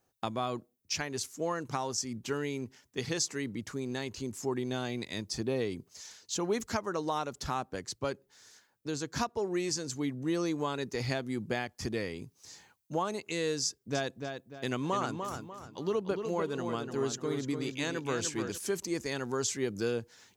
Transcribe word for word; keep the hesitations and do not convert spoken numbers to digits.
about China's foreign policy during the history between nineteen forty-nine and today. So we've covered a lot of topics, but there's a couple reasons we really wanted to have you back today. One is that, that, that in, a month, in a month, a little bit a little more bit than a month, there is going to be the anniversary, the fiftieth anniversary of the